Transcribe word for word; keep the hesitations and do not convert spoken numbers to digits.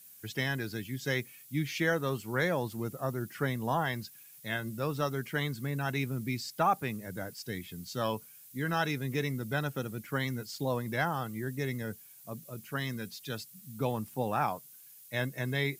understand is, as you say, you share those rails with other train lines, and those other trains may not even be stopping at that station. So you're not even getting the benefit of a train that's slowing down. You're getting a, a, a train that's just going full out. And and they